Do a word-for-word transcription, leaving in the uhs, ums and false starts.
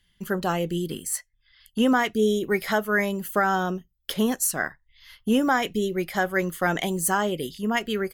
from diabetes. You might be recovering from cancer. You might be recovering from anxiety. You might be recovering